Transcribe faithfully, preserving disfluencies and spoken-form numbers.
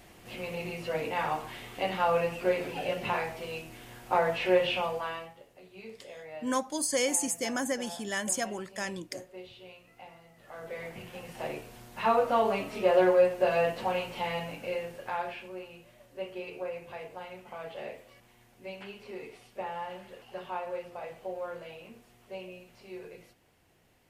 communities right now, and how it is greatly impacting our traditional land use areas. No posee sistemas de vigilancia volcánica. How it's all linked together with the twenty ten is actually the Gateway Pipeline project. They need to expand the highways by four lanes. They need to expand